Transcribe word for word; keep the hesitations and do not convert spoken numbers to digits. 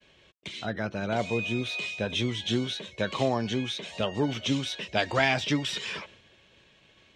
I got that apple juice, that juice juice, that corn juice, that roof juice, that grass juice.